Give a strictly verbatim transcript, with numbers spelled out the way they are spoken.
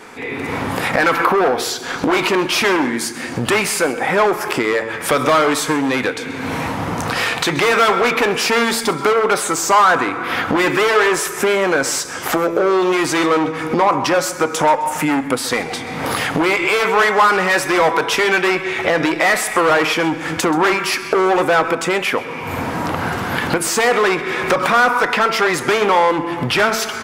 And of course, we can choose decent health care for those who need it. Together we can choose to build a society where there is fairness for all New Zealand, not just the top few percent, where everyone has the opportunity and the aspiration to reach all of our potential. But sadly, the path the country's been on just